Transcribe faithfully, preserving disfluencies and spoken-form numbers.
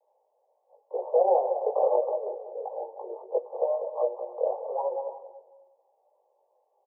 Der Sänger dekorativ sind die Spitze und der Schleier.